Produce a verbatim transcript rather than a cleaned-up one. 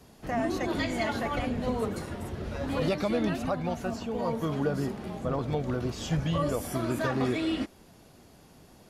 À chacune et à chacun une autre. Il y a quand même une fragmentation un peu, vous l'avez, malheureusement vous l'avez subi lorsque vous êtes allé